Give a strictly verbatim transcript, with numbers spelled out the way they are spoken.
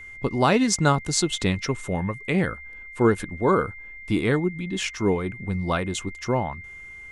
But light is not the substantial form of air, for if it were, the air would be destroyed when light is withdrawn.